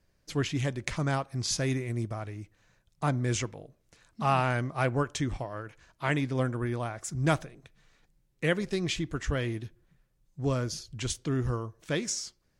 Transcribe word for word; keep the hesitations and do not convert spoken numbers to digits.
It's where she had to come out and say to anybody, I'm miserable. Mm-hmm. I'm, I work too hard. I need to learn to relax. Nothing. Everything she portrayed was just through her face